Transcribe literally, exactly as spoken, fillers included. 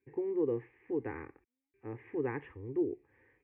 工作的复杂呃复杂程度